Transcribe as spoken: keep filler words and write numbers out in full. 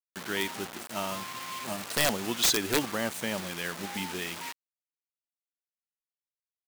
great, but uh, uh, family, we'll just say the Hildebrand family there will be vague.